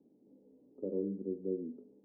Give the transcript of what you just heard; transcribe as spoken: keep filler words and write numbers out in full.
король дроздовик